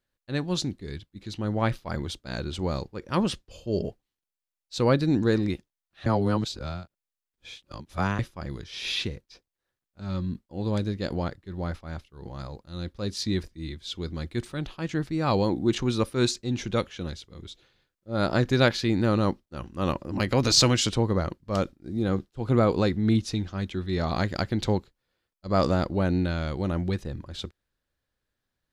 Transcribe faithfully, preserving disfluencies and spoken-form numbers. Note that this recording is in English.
And it wasn't good because my Wi-Fi was bad as well. Like, I was poor. So I didn't really... How uh, Wi-Fi was shit. Um, although I did get wi good Wi-Fi after a while. And I played Sea of Thieves with my good friend Hydra V R, which was the first introduction, I suppose. Uh, I did actually... No, no, no, no, no. Oh my god, there's so much to talk about. But, you know, talking about, like, meeting Hydra V R, I, I can talk about that when, uh, when I'm with him, I suppose.